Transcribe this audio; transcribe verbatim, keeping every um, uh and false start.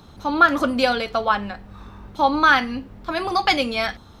เพราะมันคนเดียวเลยตะวันอะเพราะมันทำให้มึงต้องเป็นอย่างเงี้ย